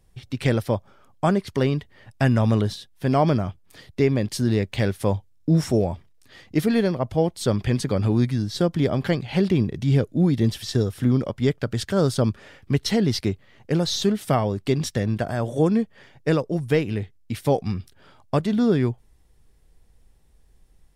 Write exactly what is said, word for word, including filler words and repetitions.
de kalder for Unexplained Anomalous Phenomena, det man tidligere kaldte for U F O'er. Ifølge den rapport, som Pentagon har udgivet, så bliver omkring halvdelen af de her uidentificerede flyvende objekter beskrevet som metalliske eller sølvfarvede genstande, der er runde eller ovale i formen. Og det lyder jo